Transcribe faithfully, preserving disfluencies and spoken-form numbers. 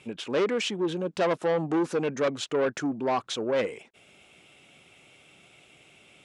Minutes later, she was in a telephone booth in a drugstore two blocks away.